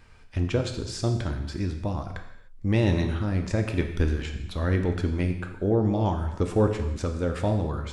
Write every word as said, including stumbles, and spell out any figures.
And justice sometimes is bought. Men in high executive positions are able to make or mar the fortunes of their followers.